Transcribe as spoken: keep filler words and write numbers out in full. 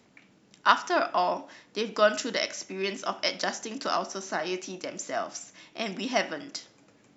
After all, they've gone through the experience of adjusting to our society themselves and we haven't